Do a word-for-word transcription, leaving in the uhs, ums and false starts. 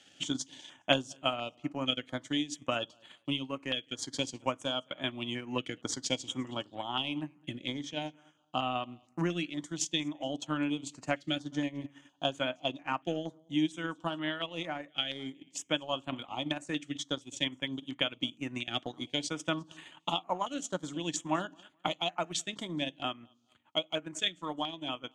as uh, people in other countries, but when you look at the success of WhatsApp and when you look at the success of something like Line in Asia, um, really interesting alternatives to text messaging. As a, an Apple user primarily, I, I spend a lot of time with iMessage, which does the same thing, but you've got to be in the Apple ecosystem. Uh, a lot of this stuff is really smart. I, I, I was thinking that um, I, I've been saying for a while now that